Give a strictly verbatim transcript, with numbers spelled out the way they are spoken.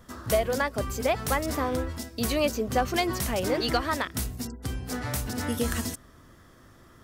메로나 거치대 완성! 이 중에 진짜 프렌치파이는 이거 하나! 이게 가...